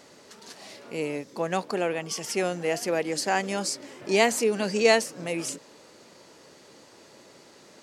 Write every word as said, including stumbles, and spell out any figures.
Eh, conozco la organización de hace varios años y hace unos días me visité